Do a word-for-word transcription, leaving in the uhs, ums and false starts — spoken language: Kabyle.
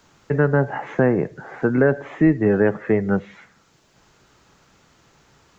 Wrida n At Qasi Muḥ tella tessidir iɣef-nnes.